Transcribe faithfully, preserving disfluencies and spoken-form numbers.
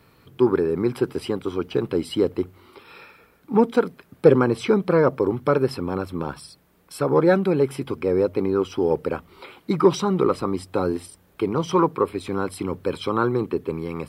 En octubre de mil setecientos ochenta y siete, Mozart permaneció en Praga por un par de semanas más, saboreando el éxito que había tenido su ópera y gozando las amistades que no solo profesional sino personalmente tenía en